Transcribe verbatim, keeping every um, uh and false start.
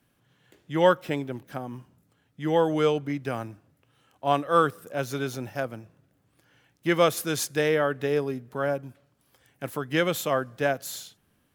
Your kingdom come, your will be done, on earth as it is in heaven. Give us this day our daily bread, and forgive us our debts